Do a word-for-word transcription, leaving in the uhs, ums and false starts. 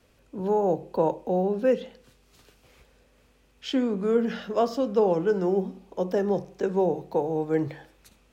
Våka over. Sjugul var så dårlig nå at jeg måtte våke over den.